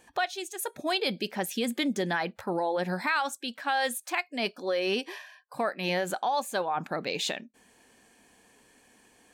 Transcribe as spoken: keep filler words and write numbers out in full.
But she's disappointed because he has been denied parole at her house because technically Courtney is also on probation.